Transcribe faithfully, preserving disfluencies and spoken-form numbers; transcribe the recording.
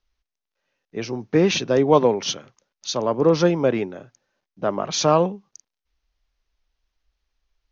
És un peix d'aigua dolça, salabrosa i marina, demersal.